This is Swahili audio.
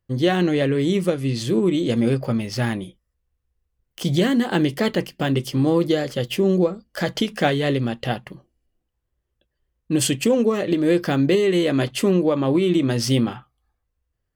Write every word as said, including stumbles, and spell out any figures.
njano yaliyoiva vizuri yamewekwa mezani. Kijana amekata kipande kimoja cha chungwa katika yale matatu. Nusu chungwa limeweka mbele ya machungwa mawili mazima.